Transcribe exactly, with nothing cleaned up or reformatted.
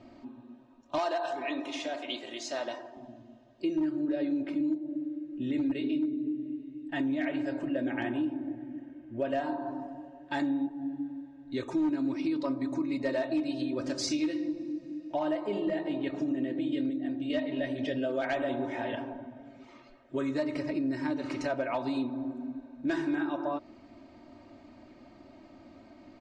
قال أهل العلم كالشافعي في الرسالة إنه لا يمكن لامرئ أن يعرف كل معانيه ولا أن يكون محيطا بكل دلائله وتفسيره. قال إلا أن يكون نبيا من أنبياء الله جل وعلا يوحى له. ولذلك فإن هذا الكتاب العظيم مهما أطال